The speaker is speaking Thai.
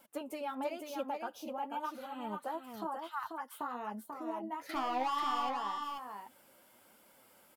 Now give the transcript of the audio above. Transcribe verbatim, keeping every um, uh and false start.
จริงๆยังไม่ได้คิดแต่ก็คิดว่านี่แหละค่ะจะขอถามเพื่อนนะคะว่า